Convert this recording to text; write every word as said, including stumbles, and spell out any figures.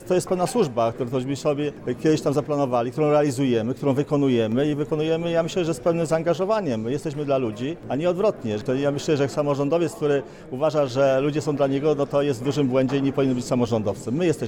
To jest pewna służba, którą sobie kiedyś tam zaplanowali, którą realizujemy, którą wykonujemy i wykonujemy, ja myślę, że z pewnym zaangażowaniem. My jesteśmy dla ludzi, a nie odwrotnie. To ja myślę, że jak samorządowiec, który uważa, że ludzie są dla niego, no to jest w dużym błędzie i nie powinien być samorządowcem. My jesteśmy